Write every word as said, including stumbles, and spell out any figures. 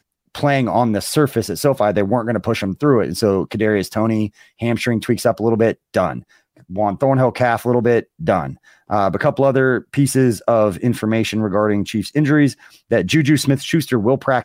playing on the surface at SoFi, they weren't going to push him through it. And so Kadarius Toney, hamstring tweaks up a little bit, done. Juan Thornhill calf a little bit, done. Uh, a couple other pieces of information regarding Chiefs injuries, that Juju Smith-Schuster will practice